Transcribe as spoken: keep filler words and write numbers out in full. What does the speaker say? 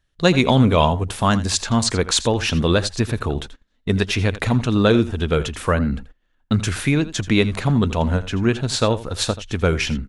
Lady Ongar would find this task of expulsion the less difficult, in that she had come to loathe her devoted friend, and to feel it to be incumbent on her to rid herself of such devotion.